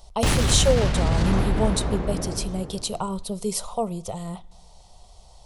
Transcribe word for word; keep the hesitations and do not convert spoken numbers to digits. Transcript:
I feel sure, darling, you want to be better till I get you out of this horrid air.